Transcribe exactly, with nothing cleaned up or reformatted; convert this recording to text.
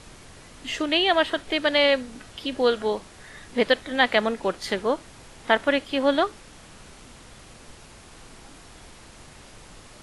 শুনেই আমার সত্যি মানে কি বলবো, ভেতরটা না কেমন করছে গো। তারপরে কি হলো?